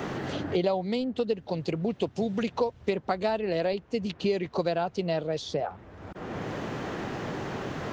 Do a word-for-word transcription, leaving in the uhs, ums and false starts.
e l'aumento del contributo pubblico per pagare le rette di chi è ricoverato in R S A.